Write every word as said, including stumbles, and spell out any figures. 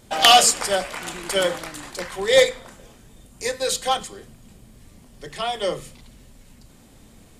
us to, to, to create in this country the kind of